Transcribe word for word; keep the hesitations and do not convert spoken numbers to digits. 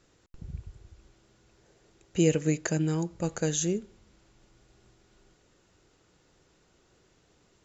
первый канал покажи